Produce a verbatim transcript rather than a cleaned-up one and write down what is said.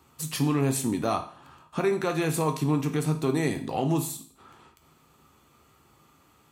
주문을 했습니다. 할인까지 해서 기분 좋게 샀더니 너무